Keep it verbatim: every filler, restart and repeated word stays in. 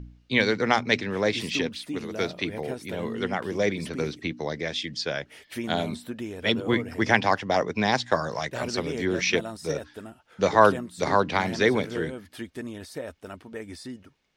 you know, they're, they're not making relationships with, with those people. You know, they're not relating to those people, I guess you'd say. Um, maybe we, we kind of talked about it with NASCAR, like on some of the viewership, the, the hard the hard times they went through.